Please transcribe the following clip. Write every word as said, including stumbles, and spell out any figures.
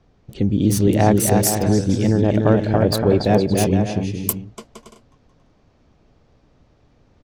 can be easily accessed through the Internet Archive's Wayback Machine.